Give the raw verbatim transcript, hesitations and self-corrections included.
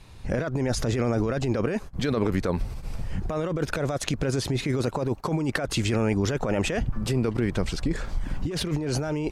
Radny miasta Zielona Góra, dzień dobry. Dzień dobry, witam. Pan Robert Karwacki, prezes Miejskiego Zakładu Komunikacji w Zielonej Górze, kłaniam się. Dzień dobry, witam wszystkich. Jest również z nami